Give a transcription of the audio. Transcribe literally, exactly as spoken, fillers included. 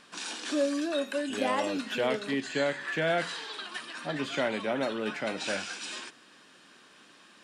Yo, Chucky, check, check. I'm just trying to do. I'm not really trying to play.